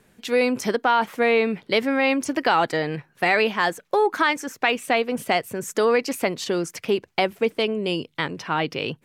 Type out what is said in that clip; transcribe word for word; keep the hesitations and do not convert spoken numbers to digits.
Bedroom to the bathroom, living room to the garden, Very has all kinds of space-saving sets and storage essentials to keep everything neat and tidy.